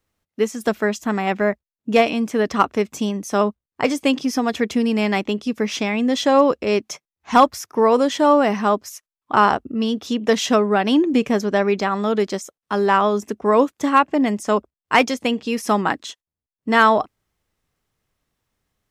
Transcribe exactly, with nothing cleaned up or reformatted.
this is the first time I ever get into the top fifteen. So I just thank you so much for tuning in. I thank you for sharing the show. It helps grow the show. It helps uh, me keep the show running, because with every download, it just allows the growth to happen. And so I just thank you so much. Now,